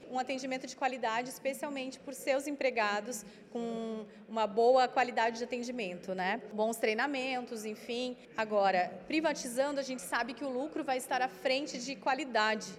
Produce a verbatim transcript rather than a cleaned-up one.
Um atendimento de qualidade, especialmente por seus empregados, com uma boa qualidade de atendimento, né? Bons treinamentos, enfim. Agora, privatizando, a gente sabe que o lucro vai estar à frente de qualidade.